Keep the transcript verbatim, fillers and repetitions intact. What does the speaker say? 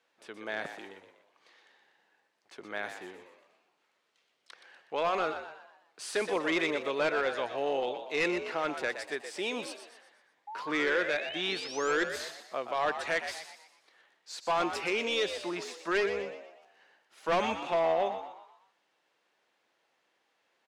to Matthew, to Matthew. Well, on a simple reading of the letter as a whole, in context, it seems clear that these words of our text spontaneously spring from Paul